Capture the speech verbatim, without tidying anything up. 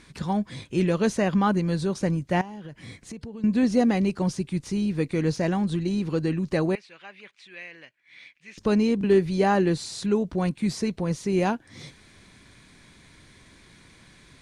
Macron et le resserrement des mesures sanitaires, c'est pour une deuxième année consécutive que le Salon du livre de l'Outaouais sera virtuel. Disponible via le slow point q c point c a,